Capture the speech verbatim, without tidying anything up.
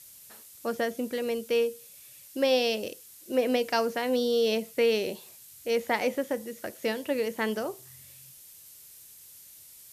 O sea, simplemente me, me, me causa a mí ese, esa, esa satisfacción regresando.